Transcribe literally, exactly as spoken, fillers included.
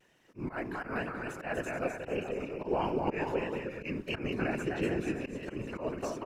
My contact is along with incoming messages and notes.